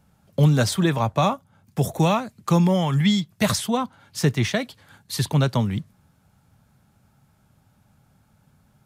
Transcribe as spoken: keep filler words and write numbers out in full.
on ne la soulèvera pas. Pourquoi ? Comment lui perçoit cet échec ? C'est ce qu'on attend de lui.